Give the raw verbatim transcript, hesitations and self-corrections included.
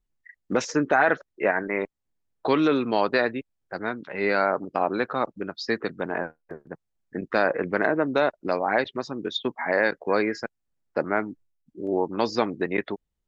بس انت عارف يعني كل المواضيع دي تمام هي متعلقة بنفسية البني آدم. انت البني آدم ده لو عايش مثلا بأسلوب حياة كويسة تمام ومنظم دنيته